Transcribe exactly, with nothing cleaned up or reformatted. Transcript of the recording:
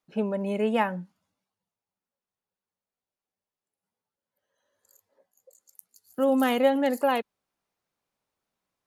พิมพ์วันนี้หรือยัง? รู้ไหมเรื่องนั้นกลาย